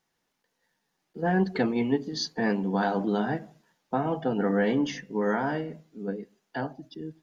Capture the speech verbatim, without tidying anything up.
Plant communities and wildlife found on the range vary with altitude.